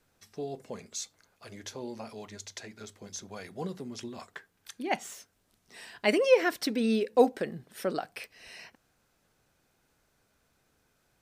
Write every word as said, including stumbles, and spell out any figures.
four points, and you told that audience to take those points away. One of them was luck. Yes. I think you have to be open for luck.